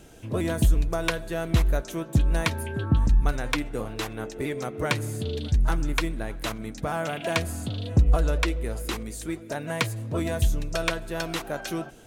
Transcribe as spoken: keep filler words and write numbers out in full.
Oh yeah, soon balaja make a throw tonight. Man, I did done and I pay my price. I'm living like I'm in paradise. All of the girls say me sweet and nice. Oh yeah, soon balaja make a throw.